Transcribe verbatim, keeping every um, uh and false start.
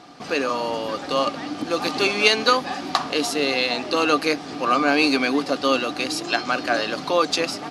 Pero todo lo que estoy viendo es en eh, todo lo que es, por lo menos a mí que me gusta todo lo que es las marcas de los coches.